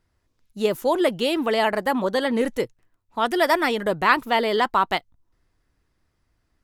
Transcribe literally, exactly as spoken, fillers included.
என் ஃபோன்ல கேம் விளையாடுறத மொதல்ல நிறுத்து. அதுல தான் நான் என்னோட பேங்க் வேலையெல்லாம் பாப்பேன்.